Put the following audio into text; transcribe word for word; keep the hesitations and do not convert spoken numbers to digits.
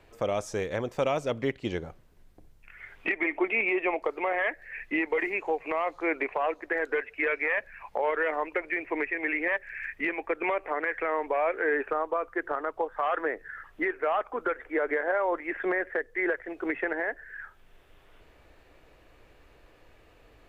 फराज से। अहमद फराज, अपडेट कीजिएगा। जी बिल्कुल जी, ये जो मुकदमा है ये बड़ी ही खौफनाक डिफॉल्ट के तहत दर्ज किया गया है और हम तक जो इन्फॉर्मेशन मिली है ये मुकदमा थाना इस्लामाबाद इस्लामाबाद के थाना कोसार में ये रात को दर्ज किया गया है और इसमें सेक्रेटरी इलेक्शन कमीशन है